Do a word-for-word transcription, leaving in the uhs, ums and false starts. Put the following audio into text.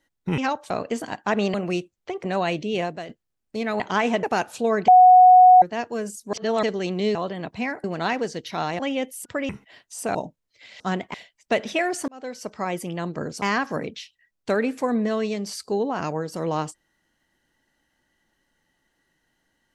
Hmm. Helpful, isn't it? I mean, when we think no idea, but you know, I had about Florida. That was relatively new, and apparently when I was a child, it's pretty so on. But here are some other surprising numbers. Average, thirty-four million school hours are lost